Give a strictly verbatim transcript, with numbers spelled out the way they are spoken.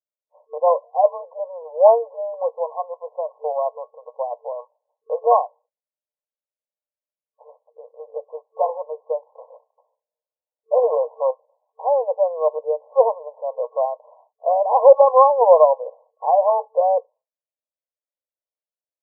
without ever giving one game with one hundred percent full upload to the platform, they're gone. It, it, it just doesn't make sense to me. Anyway, folks, I am Nathaniel Rupperdam from Nintendo Prime, and I hope I'm wrong about all this. I hope that